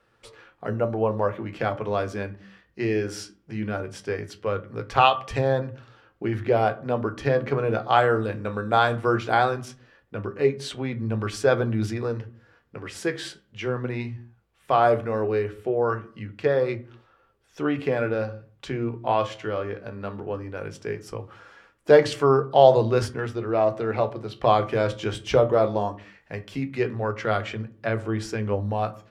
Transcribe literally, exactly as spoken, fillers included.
Our number one market we capitalize in is the United States. But the top ten, we've got number ten coming into Ireland, number nine, Virgin Islands, number eight, Sweden, number seven, New Zealand, number six, Germany, five, Norway, four, U K, three, Canada, two, Australia, and number one, the United States. So thanks for all the listeners that are out there helping this podcast just chug right along and keep getting more traction every single month.